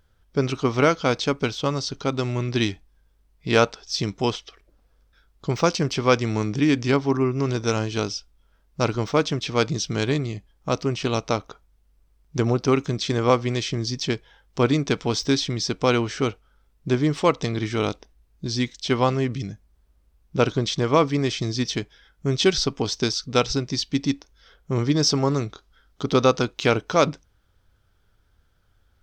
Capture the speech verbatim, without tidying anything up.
pentru că vrea ca acea persoană să cadă în mândrie. Iată-ți impostul. Când facem ceva din mândrie, diavolul nu ne deranjează. Dar când facem ceva din smerenie, atunci îl atacă. De multe ori când cineva vine și îmi zice, părinte, postez și mi se pare ușor, devin foarte îngrijorat. Zic, ceva nu-i bine. Dar când cineva vine și îmi zice, încerc să postez, dar sunt ispitit, îmi vine să mănânc, câteodată chiar cad,